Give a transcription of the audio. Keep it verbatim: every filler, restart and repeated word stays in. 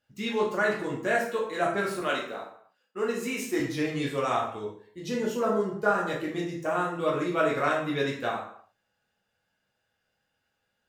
tra il contesto e la personalità. Non esiste il genio isolato, il genio sulla montagna che meditando arriva alle grandi verità.